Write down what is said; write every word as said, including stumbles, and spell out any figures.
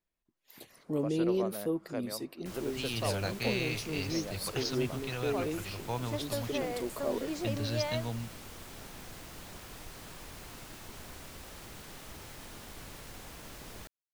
Romanian folk music influences la que este, por eso mismo quiero verlo, porque los juegos me gustan mucho. Entonces tengo